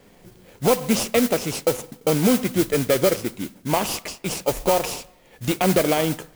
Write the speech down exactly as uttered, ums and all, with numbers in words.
What this emphasis of, on multitude and diversity masks is, of course, the underlying